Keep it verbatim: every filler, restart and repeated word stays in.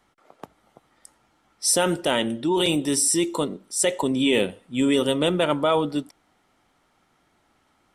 Sometime during the second second year, you will remember about it.